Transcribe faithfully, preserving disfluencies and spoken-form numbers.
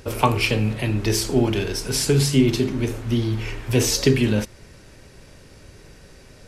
function and disorders associated with the vestibular